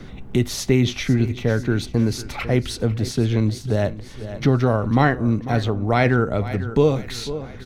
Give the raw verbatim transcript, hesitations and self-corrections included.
it stays true to the characters and the types of decisions that George R. R. Martin, as a writer of the books,